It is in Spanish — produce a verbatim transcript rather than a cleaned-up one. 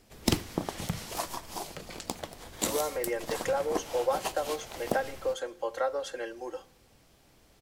Mediante clavos o vástagos metálicos empotrados en el muro.